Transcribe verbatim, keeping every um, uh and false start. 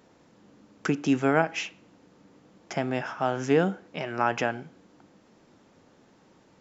Pritiviraj Thamizhavel and Rajan